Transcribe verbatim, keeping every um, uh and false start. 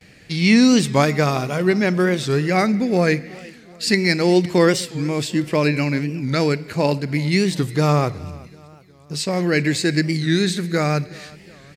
used by God. I remember as a young boy singing an old chorus, most of you probably don't even know it, called To Be Used of God. The songwriter said, to be used of God